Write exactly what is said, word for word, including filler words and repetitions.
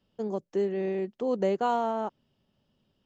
것들을 또 내가